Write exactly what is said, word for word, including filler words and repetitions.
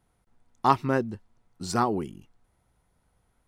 Ahmed Zawi.